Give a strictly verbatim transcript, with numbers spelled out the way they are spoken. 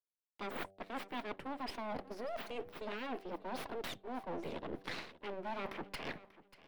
das respiratorische Syncytialvirus und Sporoviren, ein Viral-Cocktail.